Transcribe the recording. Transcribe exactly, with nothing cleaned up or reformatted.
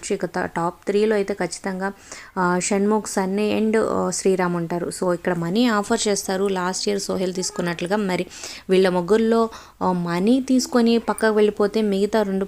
ఇక టాప్ త్రీలో అయితే ఖచ్చితంగా షణ్ముఖ్, సన్నీ అండ్ శ్రీరామ్ ఉంటారు. సో ఇక్కడ మనీ ఆఫర్ చేస్తారు లాస్ట్ ఇయర్ సోహెల్ తీసుకున్నట్లుగా. మరి వీళ్ళ ముగ్గురులో మనీ తీసుకొని పక్కకు వెళ్ళిపోతే మిగతా రెండు